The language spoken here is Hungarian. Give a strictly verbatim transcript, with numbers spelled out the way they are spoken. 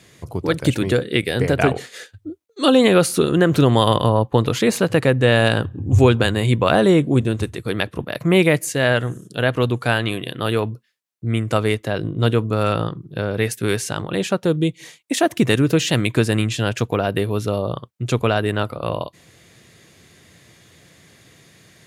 Vagy ki tudja, igen. Például. Tehát, hogy a lényeg az, nem tudom a, a pontos részleteket, de volt benne hiba elég, úgy döntötték, hogy megpróbálják még egyszer reprodukálni, ugye nagyobb mintavétel, nagyobb uh, résztvevő számmal, és a többi, és hát kiderült, hogy semmi köze nincsen a csokoládéhoz, a csokoládénak a